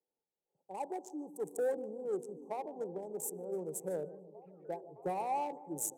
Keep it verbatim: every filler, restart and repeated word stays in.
I bet you for forty years, he probably ran the scenario in his head that God is